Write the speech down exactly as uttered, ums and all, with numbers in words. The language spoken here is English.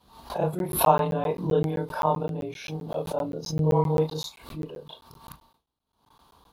Every finite linear combination of them is normally distributed.